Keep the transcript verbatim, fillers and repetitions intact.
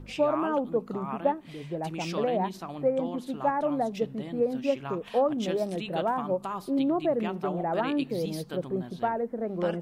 De forma autocrítica, desde la Asamblea se identificaron las deficiencias que hoy median el trabajo y no permiten el avance de nuestros principales renglones